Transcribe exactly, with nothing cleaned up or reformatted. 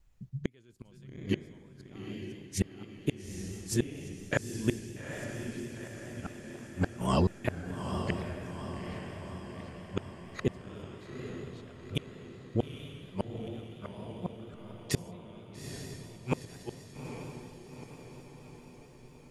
because it's mostly